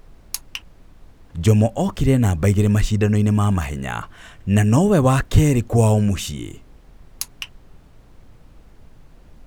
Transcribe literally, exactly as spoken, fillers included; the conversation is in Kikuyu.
Jomo okire namba igĩrĩ macindano-inĩ ma mahenya na nowe wa kerĩ kwao mũciĩ.